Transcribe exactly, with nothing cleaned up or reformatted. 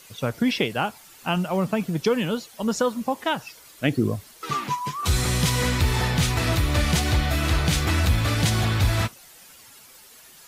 So I appreciate that. And I want to thank you for joining us on the Salesman Podcast. Thank you, Will.